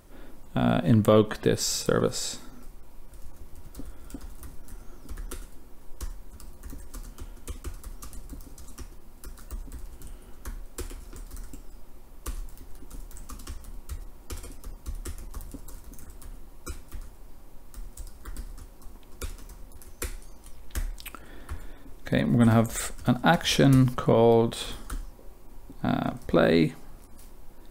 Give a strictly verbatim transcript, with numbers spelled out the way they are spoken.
uh, invoke this service. Okay, we're going to have an action called uh, play,